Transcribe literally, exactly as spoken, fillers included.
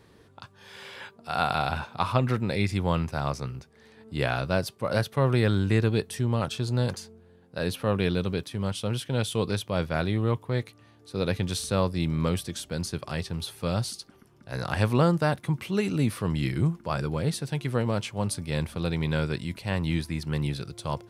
uh, one hundred eighty-one thousand. Yeah, that's that's probably a little bit too much, isn't it? That is probably a little bit too much. So I'm just going to sort this by value real quick so that I can just sell the most expensive items first. And I have learned that completely from you, by the way. So thank you very much once again for letting me know that you can use these menus at the top